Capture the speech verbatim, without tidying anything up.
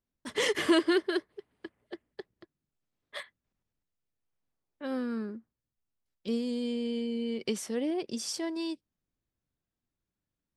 うん。えー、え、それ一緒に、